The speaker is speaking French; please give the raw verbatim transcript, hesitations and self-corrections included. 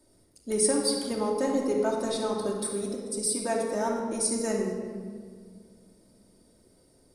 Les sommes supplémentaires étaient partagées entre Tweed, ses subalternes et ses amis.